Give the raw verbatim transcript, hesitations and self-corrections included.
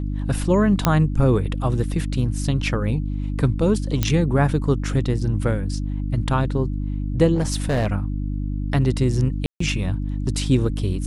a Florentine poet of the fifteenth century, composed a geographical treatise in verse entitled Della Sfera, and it is in Asia that he vacates